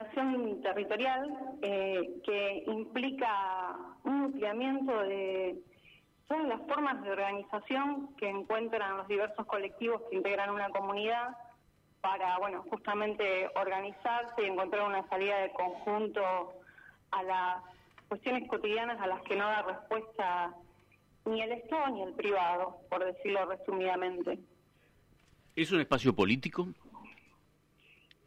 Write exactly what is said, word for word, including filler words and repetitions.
organización territorial eh, que implica un nucleamiento de todas las formas de organización que encuentran los diversos colectivos que integran una comunidad para, bueno, justamente organizarse y encontrar una salida de conjunto a las cuestiones cotidianas a las que no da respuesta ni el Estado ni el privado, por decirlo resumidamente. ¿Es un espacio político?